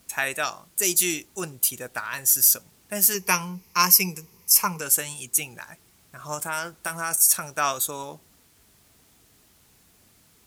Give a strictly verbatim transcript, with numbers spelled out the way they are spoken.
猜到这一句问题的答案是什么。但是当阿信的唱的声音一进来，然后他当他唱到说